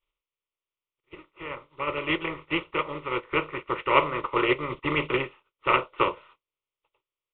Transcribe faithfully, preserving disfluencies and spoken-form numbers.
Er war der Lieblingsdichter unseres kürzlich verstorbenen Kollegen Dimitris Salzow.